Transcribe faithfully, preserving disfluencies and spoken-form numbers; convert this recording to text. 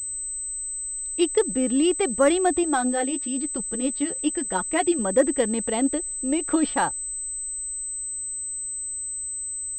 इक बिरली ते बड़ी मती मंग आह्‌ली चीज तुप्पने च इक गाह्कै दी मदद करने परैंत्त में खुश हा।